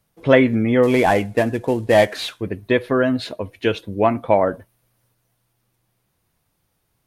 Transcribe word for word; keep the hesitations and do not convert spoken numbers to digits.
Played nearly identical decks with the difference of just one card.